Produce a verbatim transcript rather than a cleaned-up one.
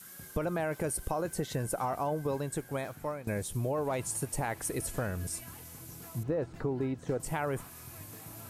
But America's politicians are unwilling to grant foreigners more rights to tax its firms. This could lead to a tariff